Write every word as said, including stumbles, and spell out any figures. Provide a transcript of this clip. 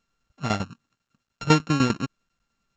um, taking it